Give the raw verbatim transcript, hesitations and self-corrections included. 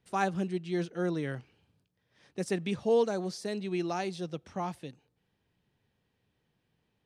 five hundred years earlier that said, behold, I will send you Elijah the prophet.